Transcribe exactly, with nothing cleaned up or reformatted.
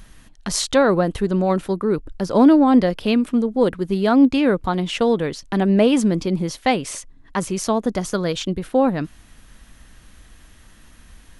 A stir went through the mournful group as Onawandah came from the wood with a young deer upon his shoulders and amazement in his face as he saw the desolation before him.